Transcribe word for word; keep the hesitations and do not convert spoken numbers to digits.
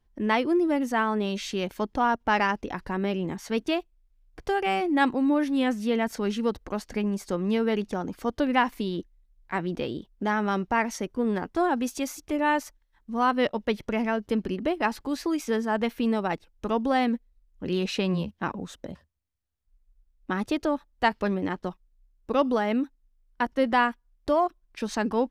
najuniverzálnejšie fotoaparáty a kamery na svete, ktoré nám umožnia zdieľať svoj život prostredníctvom neuveriteľných fotografií a videí. Dám vám pár sekúnd na to, aby ste si teraz v hlave opäť prehrali ten príbeh a skúsili sa zadefinovať problém, riešenie a úspech. Máte to? Tak poďme na to. Problém, a teda to, čo sa GoPro